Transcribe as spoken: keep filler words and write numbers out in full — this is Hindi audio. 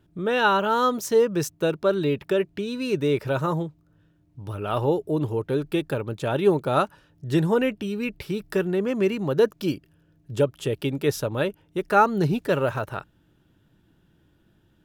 मैं आराम से बिस्तर पर लेटकर टीवी देख रहा हूँ। भला हो उन होटल के कर्मचारियों का जिन्होंने टीवी ठीक करने में मेरी मदद की जब चेक इन के समय यह काम नहीं कर रहा था।